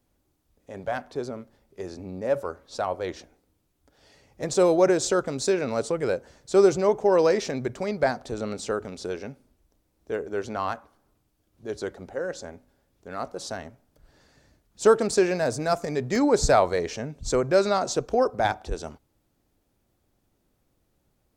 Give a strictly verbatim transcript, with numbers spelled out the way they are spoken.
And baptism is never salvation. And so what is circumcision? Let's look at that. So there's no correlation between baptism and circumcision. There, there's not. There's a comparison. They're not the same. Circumcision has nothing to do with salvation, so it does not support baptism.